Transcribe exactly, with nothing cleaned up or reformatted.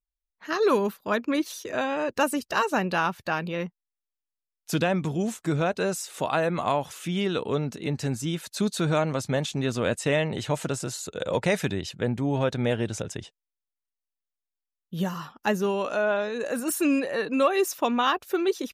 Hallo, freut mich, äh, dass ich da sein darf, Daniel. Zu deinem Beruf gehört es vor allem auch viel und intensiv zuzuhören, was Menschen dir so erzählen. Ich hoffe, das ist okay für dich, wenn du heute mehr redest als ich. Ja, also äh, es ist ein äh, neues Format für mich. Ich